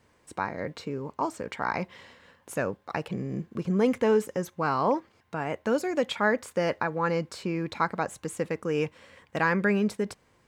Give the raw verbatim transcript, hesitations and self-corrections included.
inspired to also try. So I can we can link those as well. But those are the charts that I wanted to talk about specifically that I'm bringing to the table